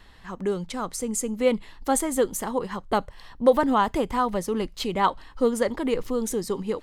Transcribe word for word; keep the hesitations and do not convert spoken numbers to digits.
học đường cho học sinh sinh viên và xây dựng xã hội học tập. Bộ Văn hóa, Thể thao và Du lịch chỉ đạo hướng dẫn các địa phương sử dụng hiệu